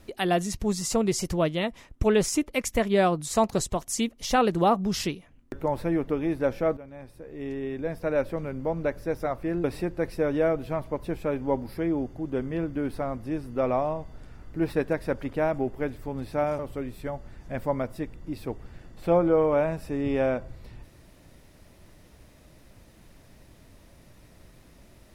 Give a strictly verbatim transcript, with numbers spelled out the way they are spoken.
à la disposition des citoyens pour le site extérieur du centre sportif Charles-Édouard Boucher. Le Conseil autorise l'achat et l'installation d'une borne d'accès sans fil. Le site extérieur du centre sportif Charles-Édouard Boucher au coût de mille deux cent dix dollars plus les taxes applicables auprès du fournisseur solutions informatiques I S O. Ça, là, hein, c'est... Euh,